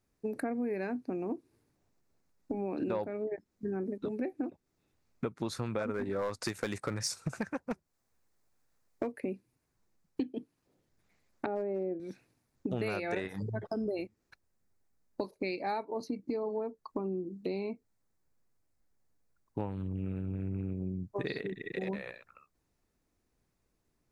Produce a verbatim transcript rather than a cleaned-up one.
Un carbohidrato, ¿no? Como no Lo, carbohidrato, sino lo, legumbre, ¿no? lo puso en verde, yo estoy feliz con eso. Ok. A ver, Una D, ahora D. sí está con D. Ok, app o sitio web con D Con o sitio web. D.